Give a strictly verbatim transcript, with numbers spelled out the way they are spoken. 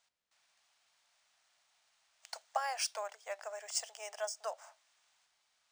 тупая что ли я говорю сергей дроздов